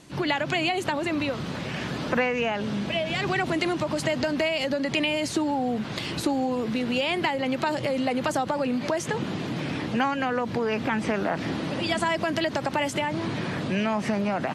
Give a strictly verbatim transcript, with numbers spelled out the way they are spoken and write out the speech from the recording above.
Cularo Predial, estamos en vivo. Predial. Predial, bueno, cuénteme un poco usted dónde, dónde tiene su, su vivienda. ¿El año, el año pasado pagó el impuesto? No, no lo pude cancelar. ¿Y ya sabe cuánto le toca para este año? No, señora.